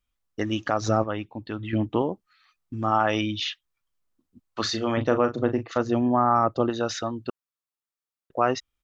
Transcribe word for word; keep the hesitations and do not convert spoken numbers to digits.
ele casava aí com o teu disjuntor, mas possivelmente agora tu vai ter que fazer uma atualização no teu quais